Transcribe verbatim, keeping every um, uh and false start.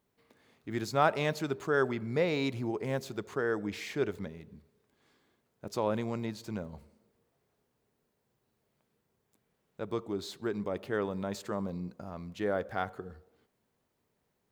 If he does not answer the prayer we made, he will answer the prayer we should have made. That's all anyone needs to know. That book was written by Carolyn Nystrom and um, J I Packer.